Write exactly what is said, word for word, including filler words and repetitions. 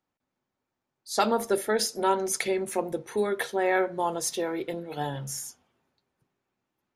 Some of the first nuns came from the Poor Clare monastery in Reims.